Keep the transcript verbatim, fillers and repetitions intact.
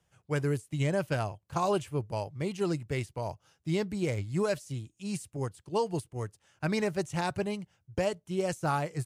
Whether it's the N F L, college football, Major League Baseball, the N B A, U F C, esports, global sports. I mean, if it's happening, BetDSI is